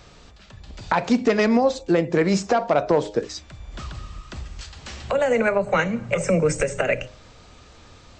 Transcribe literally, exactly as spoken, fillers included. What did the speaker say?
Aquí tenemos la entrevista para todos ustedes. Hola de nuevo, Juan. Es un gusto estar aquí.